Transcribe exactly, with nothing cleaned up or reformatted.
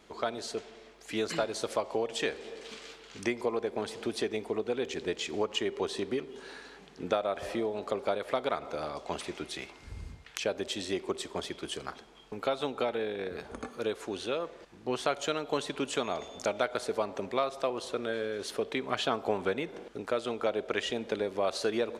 Iohannis să fie în stare să facă orice, dincolo de Constituție, dincolo de lege. Deci orice e posibil, dar ar fi o încălcare flagrantă a Constituției și a deciziei Curții Constituționale. În cazul în care refuză, o să acționăm constituțional, dar dacă se va întâmpla asta, o să ne sfătuim, așa am convenit, în cazul în care președintele va sări iar